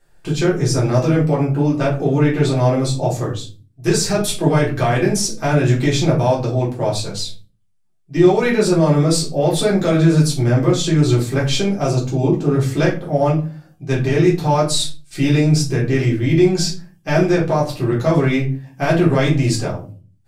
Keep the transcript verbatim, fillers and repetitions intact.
Literature is another important tool that Overeaters Anonymous offers. This helps provide guidance and education about the whole process. The Overeaters Anonymous also encourages its members to use reflection as a tool to reflect on their daily thoughts, feelings, their daily readings, and their path to recovery, and to write these down.